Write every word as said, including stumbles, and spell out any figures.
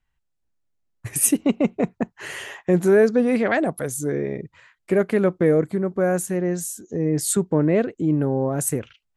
Sí. Entonces pues, yo dije, bueno, pues eh, creo que lo peor que uno puede hacer es eh, suponer y no hacer.